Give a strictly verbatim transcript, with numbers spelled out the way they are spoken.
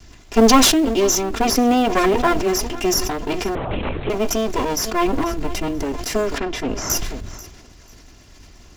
Congestion is increasingly very obvious because of economic activity that is going on between the two countries.